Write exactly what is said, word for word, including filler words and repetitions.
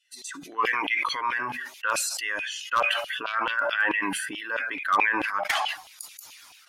zu Ohren gekommen, dass der Stadtplaner einen Fehler begangen hat.